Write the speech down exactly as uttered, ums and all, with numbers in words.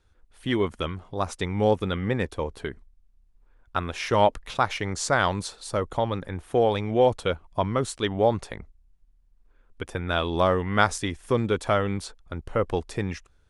few of them lasting more than a minute or two, and the sharp clashing sounds so common in falling water are mostly wanting, but in their low, massy thunder tones and purple-tinged